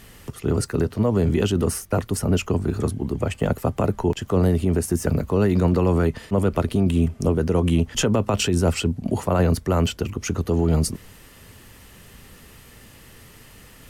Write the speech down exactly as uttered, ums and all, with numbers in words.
Ostrojowe Skeletonowej, wieży do startów saneczkowych, rozbudów właśnie akwaparku, czy kolejnych inwestycjach na kolei gondolowej, nowe parkingi, nowe drogi. Trzeba patrzeć zawsze, uchwalając plan, czy też go przygotowując.